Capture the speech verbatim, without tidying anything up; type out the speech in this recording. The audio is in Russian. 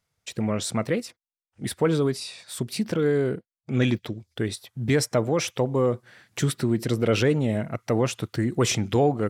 что ты можешь смотреть, использовать субтитры на лету, то есть без того, чтобы чувствовать раздражение от того, что ты очень долго